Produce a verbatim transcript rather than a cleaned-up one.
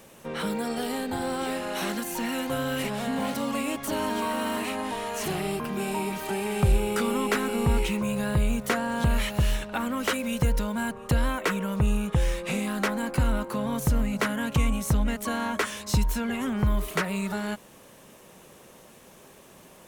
하늘의 날 하늘의 날 모두 리타이 Take me free 걸어가고 기미가 있다あの日々で止まった色味部屋の中は香水だらけに染めた失恋のフレーバー